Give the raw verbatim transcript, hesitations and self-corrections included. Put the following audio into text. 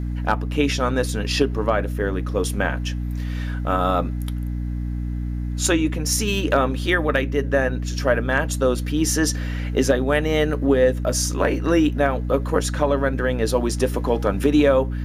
application on this, and it should provide a fairly close match. Um, So you can see um, here what I did then to try to match those pieces is I went in with a slightly, now of course color rendering is always difficult on video,